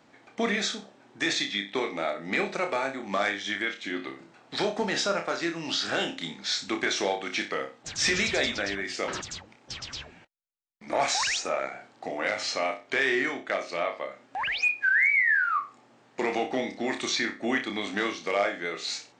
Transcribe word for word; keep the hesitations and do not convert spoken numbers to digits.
Por isso, decidi tornar meu trabalho mais divertido. Vou começar a fazer uns rankings do pessoal do Titã. Se liga aí na eleição. Nossa, com essa até eu casava. Provocou um curto-circuito nos meus drivers.